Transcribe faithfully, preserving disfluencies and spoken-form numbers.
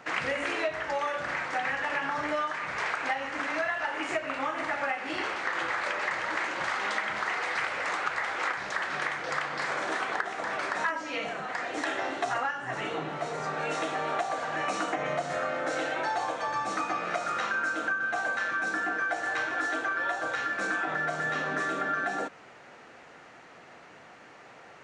Recibe por Fernanda Ramondo la distribuidora Patricia Rimón, está por aquí. Así es. Avanza, Rimón.